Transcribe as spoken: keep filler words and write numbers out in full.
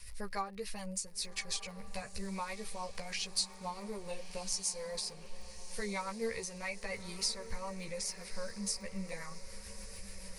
For God defends, said Sir Tristram, that through my default thou shouldst longer live thus a Saracen. For yonder is a knight that ye, Sir Palomides, have hurt and smitten down.